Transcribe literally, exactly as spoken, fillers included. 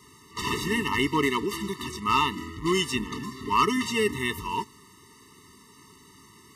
자신의 라이벌이라고 생각하지만 루이지는 와루이지에 대해서